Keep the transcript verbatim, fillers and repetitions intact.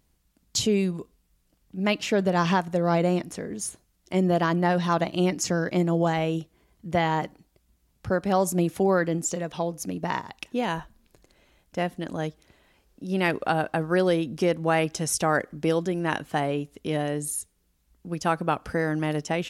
to make sure that I have the right answers and that I know how to answer in a way that propels me forward instead of holds me back. Yeah, definitely. You know, a, a really good way to start building that faith is, we talk about prayer and meditation